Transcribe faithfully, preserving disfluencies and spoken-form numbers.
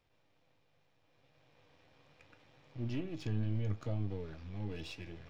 Удивительный мир Камбалы. Новые серии.